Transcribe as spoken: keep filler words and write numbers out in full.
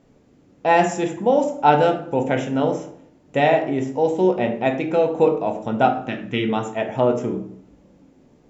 as with most other professionals there is also an ethical code of conduct that they must adhere to